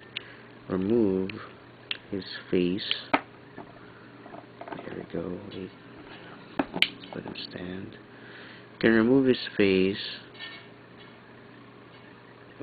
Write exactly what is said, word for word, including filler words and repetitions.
remove his face. There we go. Wait. Let him stand. You can remove his face